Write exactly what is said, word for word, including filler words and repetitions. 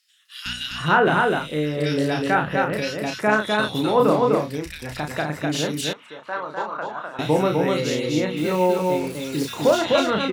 הלאה, ללהקה אחרת, להקה שאנחנו מאוד אוהבים, להקת קטקליזם, אלבום הזה, יש לו לכל אחד